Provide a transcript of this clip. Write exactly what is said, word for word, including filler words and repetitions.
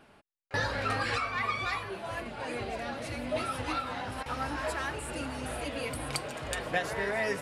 Best there is.